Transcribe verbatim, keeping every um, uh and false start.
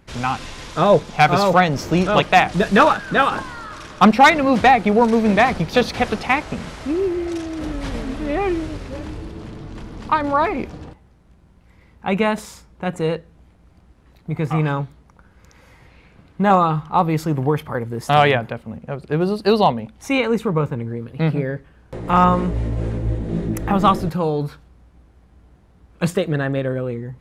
not oh, have his oh, friends sleep oh. like that. No, Noah, Noah! I'm trying to move back. You weren't moving back. You just kept attacking. I'm right. I guess that's it. Because, oh. you know, Noah, obviously the worst part of this. Oh, yeah, definitely. It was, it was, it was on me. See, at least we're both in agreement mm-hmm. here. Um, I was also told a statement I made earlier